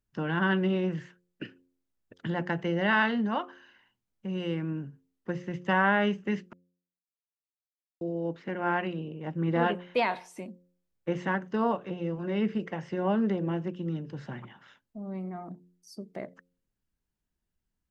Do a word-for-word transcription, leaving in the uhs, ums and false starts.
restaurantes, la catedral, ¿no? Em, pues está este espacio observar y admirar, Turetear, sí. exacto, eh, una edificación de más de quinientos años. Uy, no, súper.